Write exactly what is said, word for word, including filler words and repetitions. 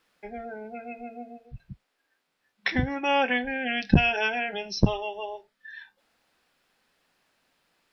그 말을 다 알면서